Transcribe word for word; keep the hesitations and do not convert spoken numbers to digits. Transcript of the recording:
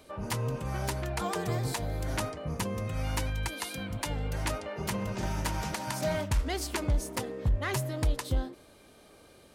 All that shit. Say, Mister Mister, nice to meet ya.